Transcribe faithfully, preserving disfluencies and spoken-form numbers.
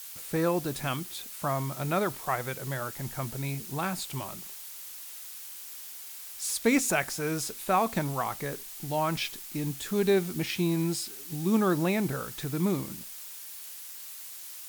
failed attempt from another private American company last month. SpaceX's Falcon rocket launched Intuitive Machines' lunar lander to the moon.